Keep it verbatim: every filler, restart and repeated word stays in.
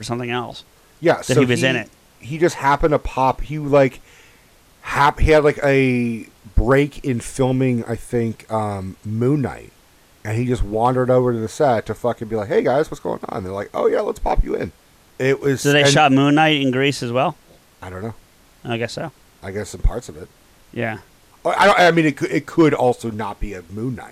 or something else. Yeah, that so he was he, in it. He just happened to pop. He like, hap, he had like a break in filming, I think, um, Moon Knight, and he just wandered over to the set to fucking be like, "Hey guys, what's going on?" And they're like, "Oh yeah, let's pop you in." It was. So they and, shot Moon Knight in Greece as well? I don't know. I guess so. I guess some parts of it. Yeah. I don't. I mean, it could. It could also not be a Moon Knight.